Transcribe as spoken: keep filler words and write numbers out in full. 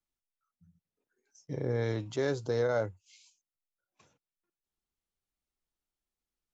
Uh, yes, they are.